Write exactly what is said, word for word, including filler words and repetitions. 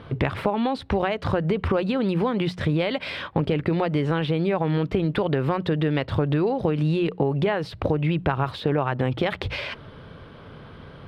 Les performances pourraient être déployées au niveau industriel. En quelques mois, des ingénieurs ont monté une tour de vingt-deux mètres de haut reliée au gaz produit par Arcelor à Dunkerque.